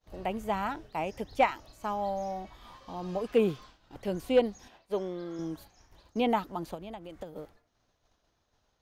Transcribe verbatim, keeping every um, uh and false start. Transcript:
đánh giá cái thực trạng sau mỗi kỳ, thường xuyên dùng liên lạc bằng sổ liên lạc điện tử.